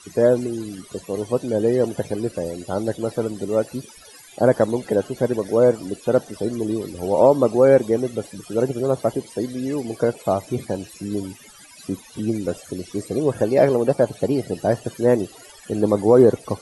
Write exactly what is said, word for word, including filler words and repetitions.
بتعمل تصرفات ماليه متخلفه. يعني انت عندك مثلا دلوقتي انا كان ممكن اشوف هاري ماجواير متشرى ب تسعين مليون. هو اه ماجواير جامد بس مش لدرجه ان انا ادفع فيه تسعين مليون، ممكن ادفع فيه خمسين ستين بس مش تسعين واخليه اغلى مدافع في التاريخ. انت عايز تقنعني ان ماجواير